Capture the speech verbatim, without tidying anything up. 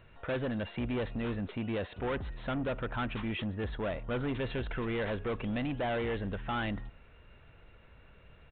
president of C B S News and C B S Sports, summed up her contributions this way: Lesley Visser's career has broken many barriers and defined